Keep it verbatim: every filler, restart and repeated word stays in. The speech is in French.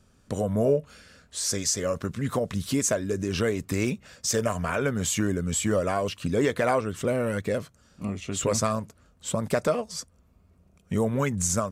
promo, c'est, c'est un peu plus compliqué, ça l'a déjà été. C'est normal, le monsieur, le monsieur a l'âge qu'il a. Il a quel âge, Ric Flair, Kev? Ouais, soixante, soixante-quatorze? Il a au moins dix ans.